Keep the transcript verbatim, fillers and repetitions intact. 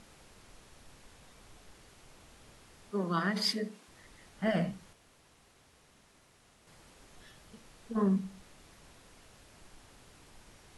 Tu acha? É. Hum.